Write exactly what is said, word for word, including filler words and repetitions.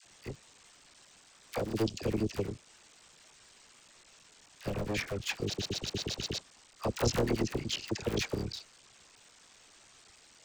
Ben burada gitar getiririm. Beraber şarkı çalarız. Hatta sen de getir, iki gitarla çalarız.